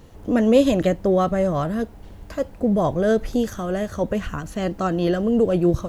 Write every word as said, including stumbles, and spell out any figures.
มันไม่เห็นแก่ตัวไปหรอถ้าถ้ากูบอกเลิกพี่เขาแล้วเขาไปหาแฟนตอนนี้แล้วมึงดูอายุเขา